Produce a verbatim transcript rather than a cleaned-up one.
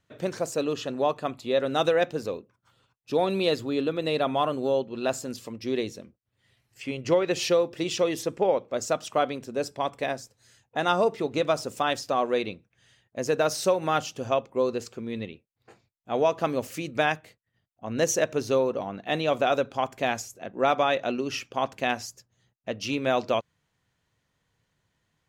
Pinchas Alush, and welcome to yet another episode. Join me as we illuminate our modern world with lessons from Judaism. If you enjoy the show, please show your support by subscribing to this podcast, and I hope you'll give us a five-star rating, as it does so much to help grow this community. I welcome your feedback on this episode, on any of the other podcasts, at rabbi alush podcast at gmail dot com.